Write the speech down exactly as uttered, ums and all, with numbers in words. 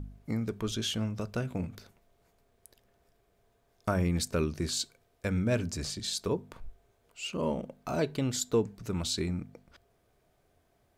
in the position that I want. I install this emergency stop so I can stop the machine